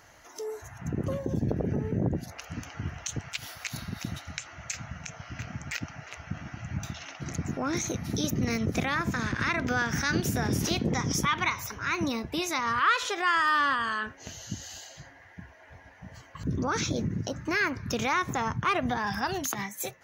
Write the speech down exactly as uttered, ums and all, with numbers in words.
واحد اثنين ثلاثة أربعة خمسة ستة سبعة ثمانية تسعة عشرة. واحد اثنين ثلاثة أربعة خمسة ستة